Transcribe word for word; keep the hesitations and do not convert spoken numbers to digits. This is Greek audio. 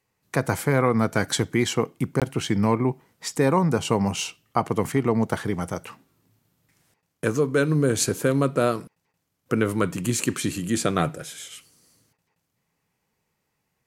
καταφέρω να τα αξιοποιήσω υπέρ του συνόλου, στερώντας όμως από τον φίλο μου τα χρήματά του. Εδώ μπαίνουμε σε θέματα πνευματικής και ψυχικής ανάτασης.